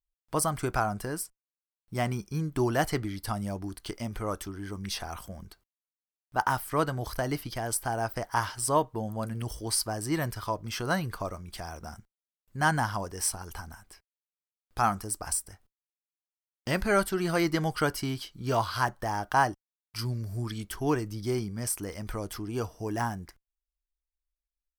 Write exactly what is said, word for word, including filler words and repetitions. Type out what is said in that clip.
بازم توی پرانتز، یعنی این دولت بریتانیا بود که امپراتوری رو میچرخوند و افراد مختلفی که از طرف احزاب به عنوان نخست وزیر انتخاب میشدن این کار رو میکردن، نه نهاد سلطنت. پرانتز بسته. امپراتوری های دموکراتیک یا حداقل جمهوری طور دیگه‌ای مثل امپراتوری هلند